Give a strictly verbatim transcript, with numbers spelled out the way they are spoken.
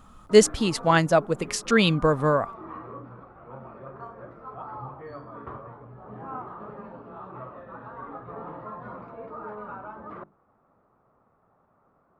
This piece winds up with extreme bravura.